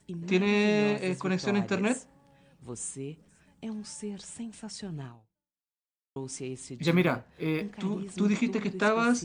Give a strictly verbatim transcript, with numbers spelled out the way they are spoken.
¿Tiene eh, conexión a internet? Ya mira, eh, tú, tú dijiste que estabas